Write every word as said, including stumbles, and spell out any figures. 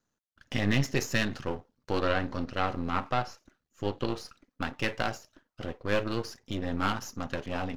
En este centro podrá encontrar mapas, fotos, maquetas, recuerdos y demás material